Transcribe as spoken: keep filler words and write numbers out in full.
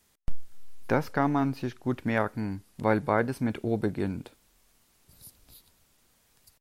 Das kann man sich gut merken, weil beides mit O beginnt.